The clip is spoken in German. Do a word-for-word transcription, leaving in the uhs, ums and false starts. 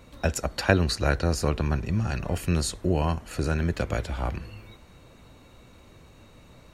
Als Abteilungsleiter sollte man immer ein offenes Ohr für seine Mitarbeiter haben.